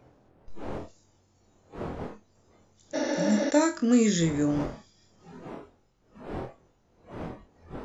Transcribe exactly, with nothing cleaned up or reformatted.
Вот так мы и живем.